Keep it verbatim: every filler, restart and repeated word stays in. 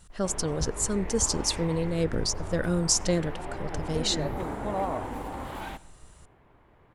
Helston was at some distance from any neighbors of their own standard of cultivation.